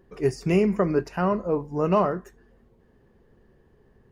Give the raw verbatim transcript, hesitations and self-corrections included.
It's named from the town of Lanark.